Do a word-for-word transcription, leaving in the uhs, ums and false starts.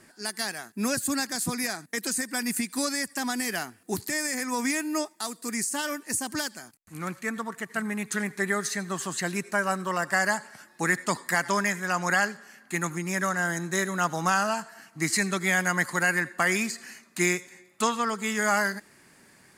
la cara. No es una casualidad. Esto se planificó de esta manera. Ustedes, el gobierno, autorizaron esa plata. No entiendo por qué está el ministro del Interior siendo socialista dando la cara por estos catones de la moral que nos vinieron a vender una pomada diciendo que iban a mejorar el país, que todo lo que ellos hagan